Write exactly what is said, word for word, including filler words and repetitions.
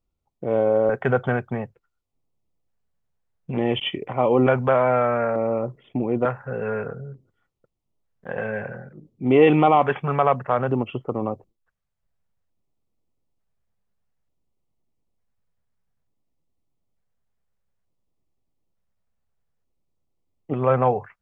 آه كده اتنين اتنين. ماشي، هقول لك بقى. اسمه ايه ده؟ آه آه ايه الملعب اسم الملعب بتاع نادي مانشستر يونايتد؟ الله ينور.